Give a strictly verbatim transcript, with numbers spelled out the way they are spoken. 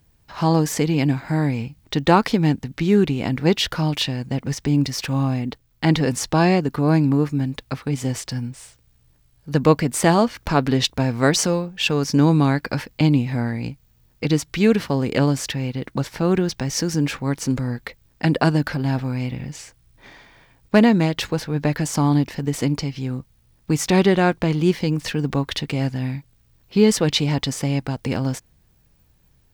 Hollow City in a hurry to document the beauty and rich culture that was being destroyed and to inspire the growing movement of resistance. The book itself, published by Verso, shows no mark of any hurry. It is beautifully illustrated with photos by Susan Schwarzenberg and other collaborators. When I met with Rebecca Solnit for this interview, we started out by leafing through the book together. Here's what she had to say about the illustration.